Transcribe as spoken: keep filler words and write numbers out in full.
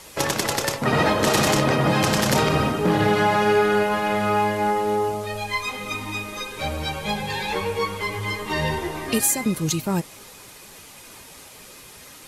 It's seven forty-five.